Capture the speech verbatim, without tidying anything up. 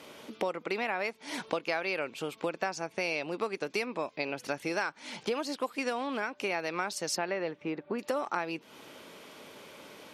por primera vez porque abrieron sus puertas hace muy poquito tiempo en nuestra ciudad. Y hemos escogido una que además se sale del circuito habitual